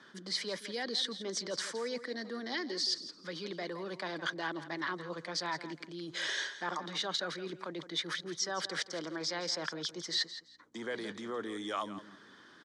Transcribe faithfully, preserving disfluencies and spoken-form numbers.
Dus via via, dus zoek mensen die dat voor je kunnen doen. Hè? Dus wat jullie bij de horeca hebben gedaan of bij een aantal horecazaken, die, die waren enthousiast over jullie product. Dus je hoeft het niet zelf te vertellen, maar zij zeggen, weet je, dit is... Die, werden, die worden je aan